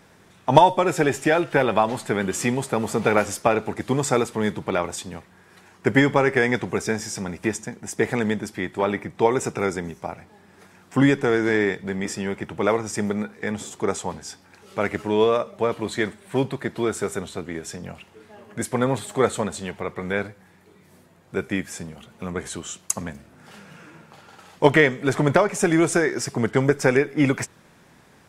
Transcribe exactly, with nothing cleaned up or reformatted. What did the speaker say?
Amado Padre Celestial, te alabamos, te bendecimos, te damos tantas gracias, Padre, porque tú nos hablas por medio de tu palabra, Señor. Te pido, Padre, que venga tu presencia y se manifieste, despeja el ambiente espiritual y que tú hables a través de mí, Padre. Fluye a través de, de mí, Señor, que tu palabra se siembre en nuestros corazones, para que pueda, pueda producir el fruto que tú deseas en nuestras vidas, Señor. Disponemos nuestros corazones, Señor, para aprender de ti, Señor. En el nombre de Jesús. Amén. Ok, les comentaba que este libro se, se convirtió en bestseller y lo que